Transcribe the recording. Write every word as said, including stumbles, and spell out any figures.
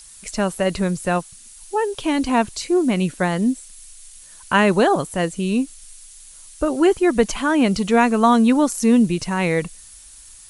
Foxtail said to himself, "One can't have too many friends." "I will," says he, "but with your battalion to drag along you will soon be tired."